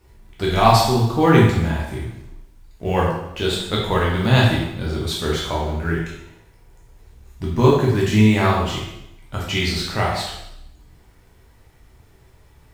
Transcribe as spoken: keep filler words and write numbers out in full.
The Gospel according to Matthew, or just according to Matthew, as it was first called in Greek. The book of the genealogy of Jesus Christ.